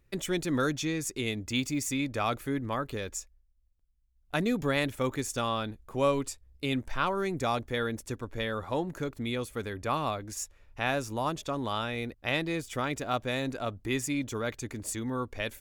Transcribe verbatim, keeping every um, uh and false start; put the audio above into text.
Entrant emerges in D T C dog food market. A new brand focused on, quote, empowering dog parents to prepare home-cooked meals for their dogs has launched online and is trying to upend a busy direct-to-consumer pet